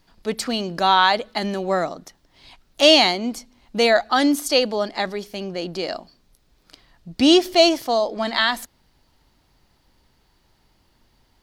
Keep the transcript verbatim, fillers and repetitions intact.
between God and the world. And they are unstable in everything they do. Be faithful when asked.